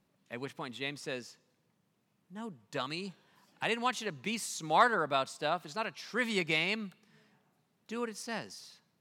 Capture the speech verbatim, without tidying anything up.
At which point James says, no, dummy. I didn't want you to be smarter about stuff. It's not a trivia game. Do what it says.